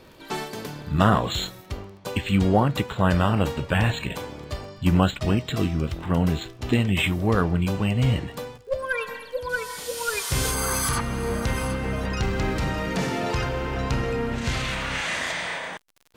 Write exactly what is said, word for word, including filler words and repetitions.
Mouse, if you want to climb out of the basket, you must wait till you have grown as thin as you were when you went in.